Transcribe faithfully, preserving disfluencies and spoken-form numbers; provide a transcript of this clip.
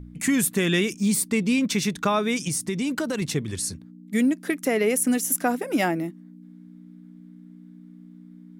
iki yüz T L'ye istediğin çeşit kahveyi istediğin kadar içebilirsin. Günlük kırk T L'ye sınırsız kahve mi yani?